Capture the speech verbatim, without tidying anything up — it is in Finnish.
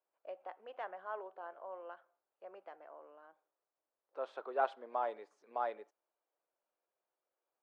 että mitä me halutaan olla ja mitä me ollaan. Tuossa kun Jasmi mainitsi, mainitsi